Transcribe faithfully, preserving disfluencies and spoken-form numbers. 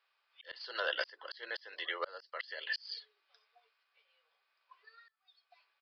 Es una de las ecuaciones en derivadas parciales.